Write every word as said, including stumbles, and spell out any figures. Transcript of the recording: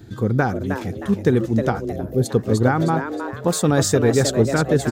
Ricordarvi che tutte le puntate di questo programma possono essere riascoltate su